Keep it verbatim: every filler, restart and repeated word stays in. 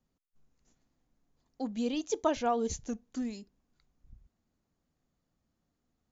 уберите пожалуйста ты